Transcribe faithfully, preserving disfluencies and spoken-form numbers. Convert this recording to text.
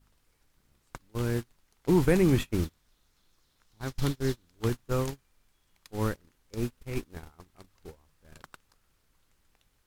Wood. Ooh, vending machine. five hundred wood though, for an A K. Nah, I'm, I'm cool off that.